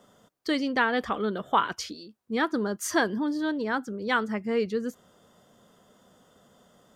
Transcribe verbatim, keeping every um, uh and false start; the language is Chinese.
最近大家在讨论的话题，你要怎么蹭，或者说你要怎么样才可以就是